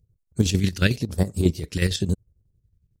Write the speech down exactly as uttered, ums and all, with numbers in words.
Hvis jeg ville drikke lidt vand, hældte jeg glasset ned.